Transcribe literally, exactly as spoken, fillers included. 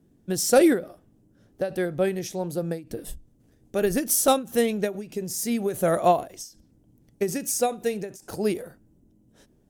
Messiah, that the Rebbeinu Shalom's a meitiv. But is it something that we can see with our eyes? Is it something that's clear?